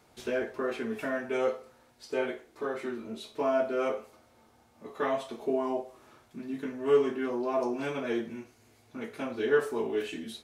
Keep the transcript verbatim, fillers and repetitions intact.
Static pressure in return duct, static pressure in supply duct across the coil. I mean, you can really do a lot of eliminating when it comes to airflow issues.